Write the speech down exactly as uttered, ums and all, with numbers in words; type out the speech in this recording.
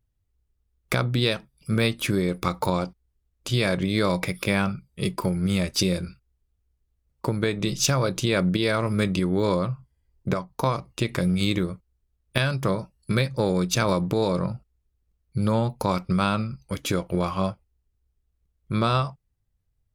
Kabyek me cwer pa kot tye aryo keken i kom mia acel. Kumbedi cawa tye abiro me dyewor dok kot tye ka ngido, ento me o cawa aboro nwongo kot man ocok woko. Ma